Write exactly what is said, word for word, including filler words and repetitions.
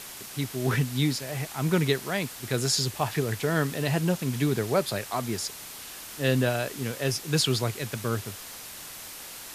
that people would use, hey, I'm going to get ranked because this is a popular term, and it had nothing to do with their website, obviously. And, uh, you know, as this was like at the birth of